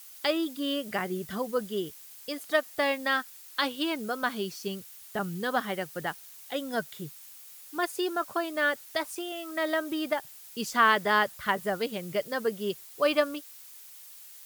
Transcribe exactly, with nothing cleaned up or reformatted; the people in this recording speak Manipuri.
ꯑꯩꯒꯤ ꯒꯥꯔꯤ ꯊꯧꯕꯒꯤ ꯏꯟꯁꯇ꯭ꯔꯛꯇꯔꯅ ꯑꯍꯦꯟꯕ ꯃꯍꯩꯁꯤꯡ ꯇꯝꯅꯕ ꯍꯥꯏꯔꯛꯄꯗ ꯑꯩ ꯉꯛꯈꯤ꯫ ꯃꯁꯤ ꯃꯈꯣꯏꯅ ꯇꯁꯦꯡꯅ ꯂꯝꯕꯤꯗ ꯏꯁꯥꯗ ꯊꯥꯖꯕ ꯍꯦꯟꯒꯠꯅꯕꯒꯤ ꯑꯣꯏꯔꯝꯃꯤ꯫